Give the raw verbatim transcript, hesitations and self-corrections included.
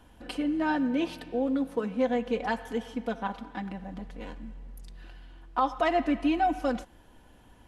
Kinder nicht ohne vorherige ärztliche Beratung angewendet werden. Auch bei der Bedienung von